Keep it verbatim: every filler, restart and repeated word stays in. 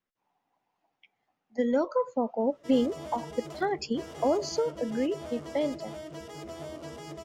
The Locofoco wing of the party also agreed with Benton.